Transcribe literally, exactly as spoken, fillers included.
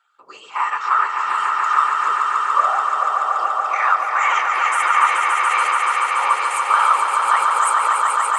We had a hard